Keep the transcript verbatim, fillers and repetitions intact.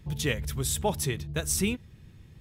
object was spotted that seemed